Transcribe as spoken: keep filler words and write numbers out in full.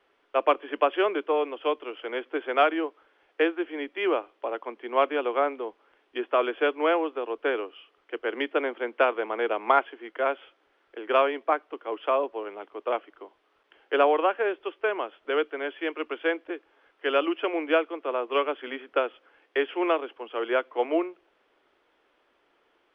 La participación de todos nosotros en este escenario es definitiva para continuar dialogando y establecer nuevos derroteros que permitan enfrentar de manera más eficaz el grave impacto causado por el narcotráfico. El abordaje de estos temas debe tener siempre presente que la lucha mundial contra las drogas ilícitas es una responsabilidad común